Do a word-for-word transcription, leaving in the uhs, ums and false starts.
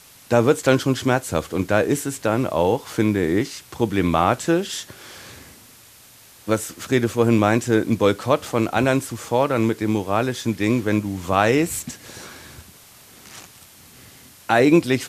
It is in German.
da wird es dann schon schmerzhaft. Und da ist es dann auch, finde ich, problematisch, was Frede vorhin meinte, einen Boykott von anderen zu fordern mit dem moralischen Ding, wenn du weißt, eigentlich